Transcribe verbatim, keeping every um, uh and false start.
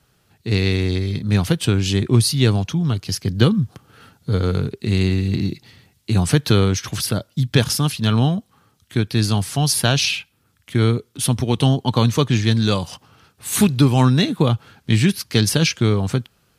Et, mais en fait, j'ai aussi avant tout ma casquette d'homme. Euh, et, et en fait, euh, je trouve ça hyper sain finalement que tes enfants sachent que, sans pour autant, encore une fois, que je vienne leur foutre devant le nez, quoi, mais juste qu'elles sachent que, en fait,